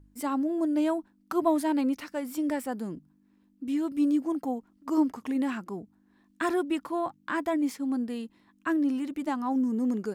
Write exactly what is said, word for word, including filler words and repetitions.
जामुं मोननायाव गोबाव जानायनि थाखाय जिंगा जादों। बेयो बिनि गुनखौ गोहोम खोख्लैनो हागौ, आरो बेखौ आदारनि सोमोन्दै आंनि लिरबिदांआव नुनो मोनगोन।